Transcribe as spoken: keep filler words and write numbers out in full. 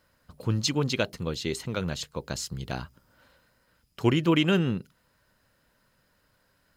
곤지곤지 같은 것이 생각나실 것 같습니다. 도리도리는